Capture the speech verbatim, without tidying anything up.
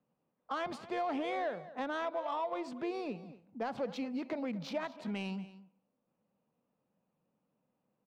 I'm still here, and I will always be. That's what Jesus, you can reject me,